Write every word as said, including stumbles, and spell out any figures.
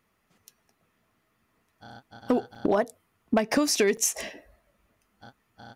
Uh, uh, oh, what? My coaster, it's... Uh, uh,